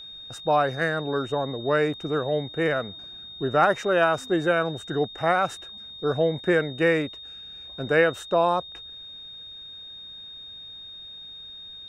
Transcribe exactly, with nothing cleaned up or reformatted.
by handlers on the way to their home pen. We've actually asked these animals to go past their home pen gate, and they have stopped.